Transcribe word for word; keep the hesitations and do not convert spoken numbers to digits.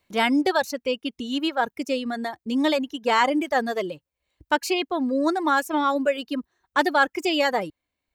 രണ്ട് വർഷത്തേക്ക് TV work ചെയ്യുമെന്ന് നിങ്ങൾ എനിക്ക് ഗ്യാരൻറി തന്നതല്ലേ, പക്ഷേ ഇപ്പോ മൂന്ന് മാസം ആവുമ്പഴേക്കും അത് വർക്ക് ചെയ്യാതായി.